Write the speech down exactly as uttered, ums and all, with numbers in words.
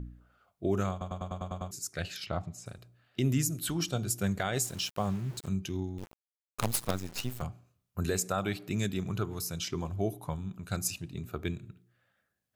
oder es ist gleich Schlafenszeit. In diesem Zustand ist dein Geist entspannt und du kommst quasi tiefer und lässt dadurch Dinge, die im Unterbewusstsein schlummern, hochkommen und kannst dich mit ihnen verbinden.